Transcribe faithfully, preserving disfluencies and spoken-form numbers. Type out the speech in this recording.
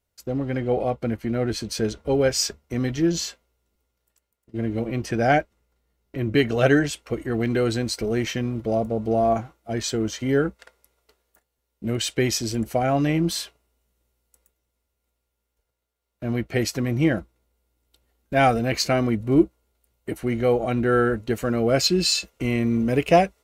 So then we're going to go up, and if you notice it says O S Images. We're going to go into that. In big letters, put your Windows installation, blah, blah, blah, I S Os here. No spaces in file names. And we paste them in here. Now, the next time we boot, if we go under different O Ss in Metacat,